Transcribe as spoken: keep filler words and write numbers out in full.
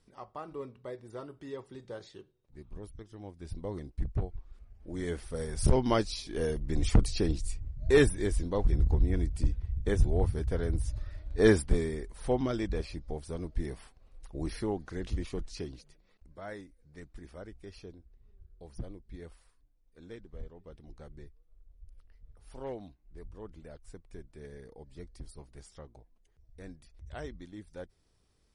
abandoned by the ZANU-P F leadership. The prospectum of the Zimbabwean people, we have uh, so much uh, been shortchanged as a Zimbabwean community, as war veterans, as the former leadership of ZANU-P F. We feel greatly shortchanged by the prevarication of ZANU-P F, led by Robert Mugabe, from the broadly accepted uh, objectives of the struggle. And I believe that